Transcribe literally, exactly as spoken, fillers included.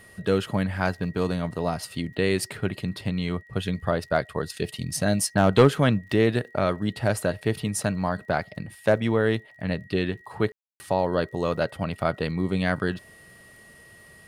Dogecoin has been building over the last few days, could continue pushing price back towards fifteen cents. Now, Dogecoin did uh, retest that fifteen cent mark back in February, and it did quickly fall right below that twenty-five day moving average.